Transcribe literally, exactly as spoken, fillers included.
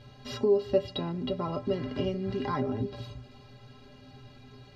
school system development in the islands.